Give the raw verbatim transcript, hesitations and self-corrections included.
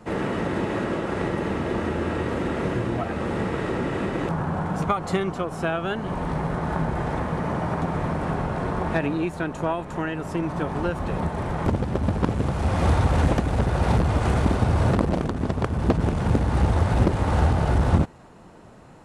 It's about ten till seven. Heading east on twelve, tornado seems to have lifted.